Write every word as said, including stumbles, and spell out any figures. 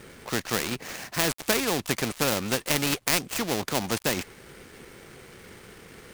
Secretary has failed to confirm that any actual conversation